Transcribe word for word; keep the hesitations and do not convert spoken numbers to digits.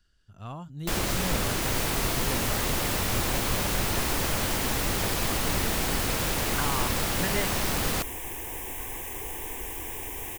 Ja, ni Ja, men det